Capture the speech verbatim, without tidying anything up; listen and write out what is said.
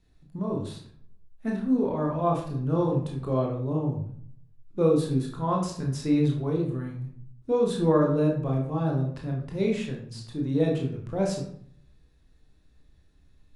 most, and who are often known to God alone. Those whose constancy is wavering, those who are led by violent temptations to the edge of the precipice.